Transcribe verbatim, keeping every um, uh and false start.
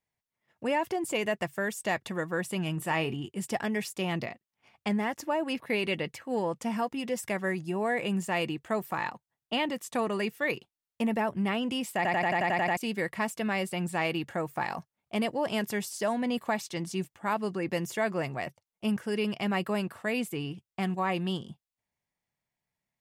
We often say that the first step to reversing anxiety is to understand it, and that's why we've created a tool to help you discover your anxiety profile, and it's totally free. In about ninety seconds, receive your customized anxiety profile, and it will answer so many questions you've probably been struggling with, including, am I going crazy, and why me?